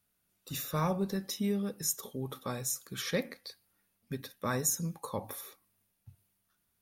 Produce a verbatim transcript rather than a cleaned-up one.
Die Farbe der Tiere ist rot-weiß gescheckt mit weißem Kopf.